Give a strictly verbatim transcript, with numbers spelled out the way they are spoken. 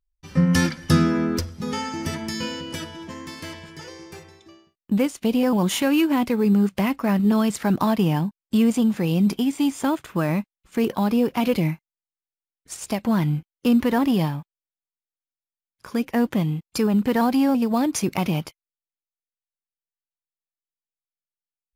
This video will show you how to remove background noise from audio, using free and easy software, Free Audio Editor. Step one. Input audio. Click Open to input audio you want to edit.